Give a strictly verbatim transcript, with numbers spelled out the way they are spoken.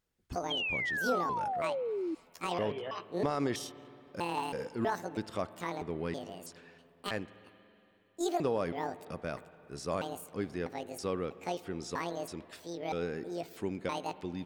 pull any punches. You know that, right? I, I, Mamish betracht the way it is. And even though I wrote about the Zion of the Zara from Zion from Kfira from God believe